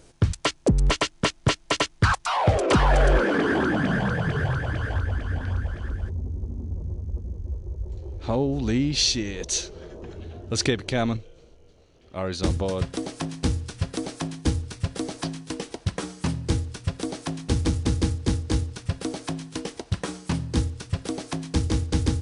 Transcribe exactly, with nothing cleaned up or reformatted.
Holy shit. Let's keep it coming. Ari's on board.